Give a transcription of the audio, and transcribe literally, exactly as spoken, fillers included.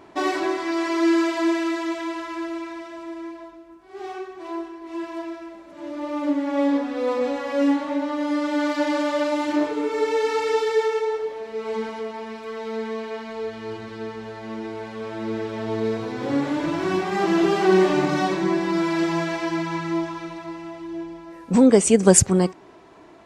Bun găsit, vă spune